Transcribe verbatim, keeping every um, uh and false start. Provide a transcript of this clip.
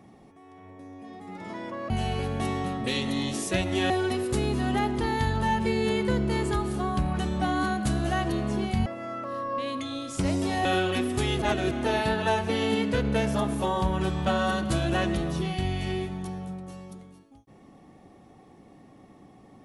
Béni Seigneur, les fruits de la terre, la vie de tes enfants, le pain de l'amitié. Béni Seigneur, les fruits de la terre, la vie de tes enfants, le pain de l'amitié.